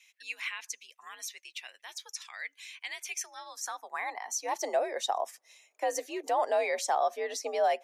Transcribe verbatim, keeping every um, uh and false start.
you have to be honest with each other. That's what's hard. And that takes a level of self-awareness. You have to know yourself. Because if you don't know yourself, you're just going to be like,